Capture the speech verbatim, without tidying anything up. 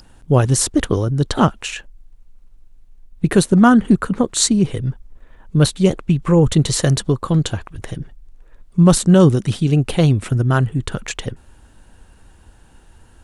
Why the spittle and the touch? Because the man who could not see him must yet be brought into sensible contact with him, must know that the healing came from the man who touched him.